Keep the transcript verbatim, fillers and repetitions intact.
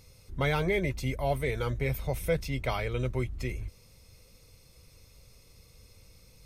Mae angen i ti ofyn am beth hoffet ti gael yn y bwyty.